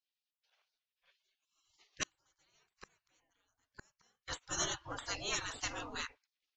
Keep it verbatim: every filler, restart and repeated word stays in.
Es poden aconseguir a la seva web.